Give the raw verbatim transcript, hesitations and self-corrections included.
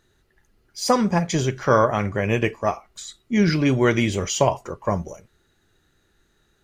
Some patches occur on granitic rocks, usually where these are soft or crumbling.